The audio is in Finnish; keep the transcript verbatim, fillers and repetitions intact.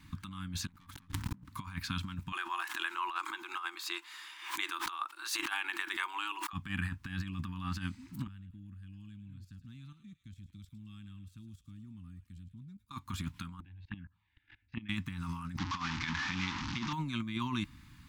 mutta naimisiin kaksituhattakahdeksan, jos mä nyt paljon valehtelen, niin ollaan menty naimisiin. Niin tota, sitä ennen tietenkään mulla ei ollutkaan perhettä ja silloin tavallaan se vähän niin kuin urheilu oli mulle se, no ei osaa ykkösjuttu, koska mulla on aina ollut se usko ja Jumala ykkösjuttu, mutta niin kakkosjuttu ja mä oon tehnyt sen, sen eteen tavallaan niin kuin kaiken. Eli niitä ongelmia oli